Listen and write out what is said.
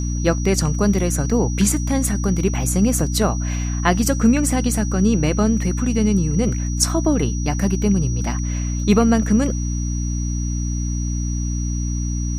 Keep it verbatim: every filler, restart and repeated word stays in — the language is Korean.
역대 정권들에서도 비슷한 사건들이 발생했었죠. 악의적 금융사기 사건이 매번 되풀이되는 이유는 처벌이 약하기 때문입니다. 이번만큼은